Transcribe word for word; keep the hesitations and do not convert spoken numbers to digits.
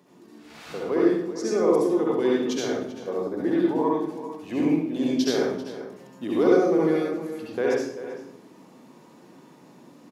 КП Северо-Востока Бэйчжэн разгромили город Юньнинчэн. И в этот момент в Китайской